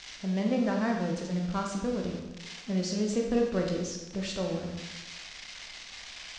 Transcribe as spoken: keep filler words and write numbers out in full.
and mending the highroads is an impossibility, and as soon as they put up bridges, they're stolen.